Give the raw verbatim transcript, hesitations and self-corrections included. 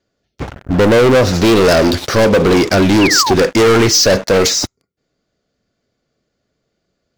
The name of Vinland probably alludes to the early settlers.